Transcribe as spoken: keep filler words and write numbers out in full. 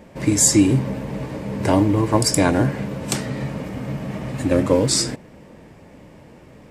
P C, download from scanner, and there it goes.